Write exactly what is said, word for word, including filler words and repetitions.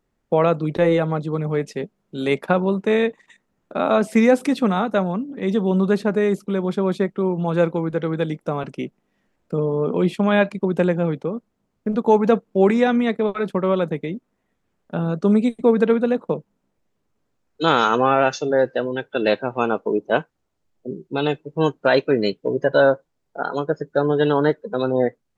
পড়া দুইটাই আমার জীবনে হয়েছে। লেখা বলতে সিরিয়াস কিছু না তেমন, এই যে বন্ধুদের সাথে স্কুলে বসে বসে একটু মজার কবিতা টবিতা লিখতাম আর কি। তো ওই সময় আর কি কবিতা লেখা হইতো। কিন্তু কবিতা পড়ি আমি একেবারে ছোটবেলা থেকেই। আহ, তুমি কি কবিতা টবিতা লেখো? না, আমার আসলে তেমন একটা লেখা হয় না কবিতা। উম, মানে কখনো ট্রাই করি নাই কবিতাটা। আহ, আমার কাছে কেমন যেন অনেক, মানে